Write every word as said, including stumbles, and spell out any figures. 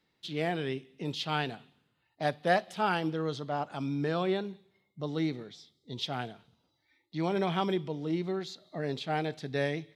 Christianity in China. At that time, there was about a million believers in China. Do you want to know how many believers are in China today?